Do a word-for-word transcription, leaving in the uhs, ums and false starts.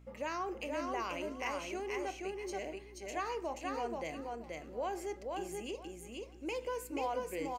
ground in ground a line, in a line as shown in the shown picture. In the picture. Try walking, Try on, walking them. on them. Was it was easy? It easy? Make a small Make a bridge. Small